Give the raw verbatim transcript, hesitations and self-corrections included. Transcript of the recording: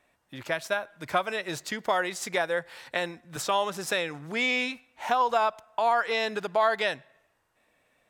Did you catch that? The covenant is two parties together, and the psalmist is saying, we held up our end of the bargain.